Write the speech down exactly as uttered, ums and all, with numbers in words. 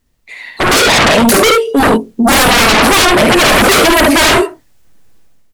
Bạn có biết giờ là làm sao để làm việc cho mình không?